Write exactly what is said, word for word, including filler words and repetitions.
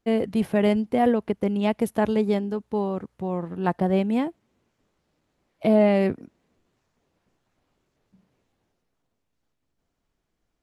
eh, diferente a lo que tenía que estar leyendo por, por la academia. Eh,